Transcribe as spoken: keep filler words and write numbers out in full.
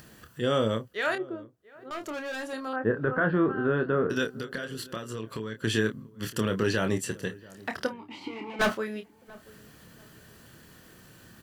Jo, jo. Jo, jako, no to by mě nezajímalo. Jako, dokážu, do, do, do, dokážu spát s holkou, jakože by v tom nebyl žádný city. A k tomu ještě napojují